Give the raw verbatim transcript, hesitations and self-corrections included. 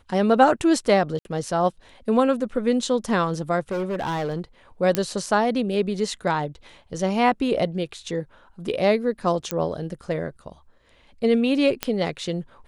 I am about to establish myself in one of the provincial towns of our favored island, where the society may be described as a happy admixture of the agricultural and the clerical. In immediate connection